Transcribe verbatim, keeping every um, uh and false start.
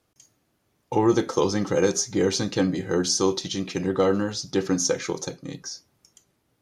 Over the closing credits, Garrison can be heard still teaching kindergartners different sexual techniques.